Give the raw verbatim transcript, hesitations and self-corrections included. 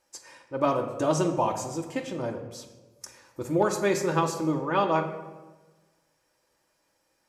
and about a dozen boxes of kitchen items. With more space in the house to move around, I'm